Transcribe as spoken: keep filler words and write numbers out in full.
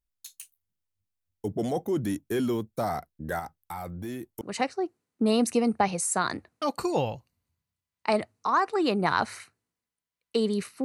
Okpomọkụ dị elu taa ga-adị. Which actually names given by his son. Oh, cool. And oddly enough, eighty-four